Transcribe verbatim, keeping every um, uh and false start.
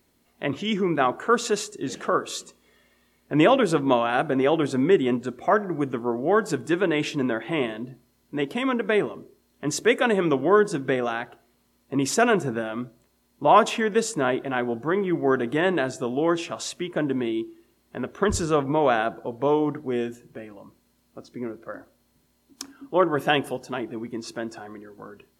and he whom thou cursest is cursed. And the elders of Moab and the elders of Midian departed with the rewards of divination in their hand, and they came unto Balaam, and spake unto him the words of Balak, and he said unto them, Lodge here this night, and I will bring you word again as the Lord shall speak unto me. And the princes of Moab abode with Balaam. Let's begin with prayer. Lord, we're thankful tonight that we can spend time in your word.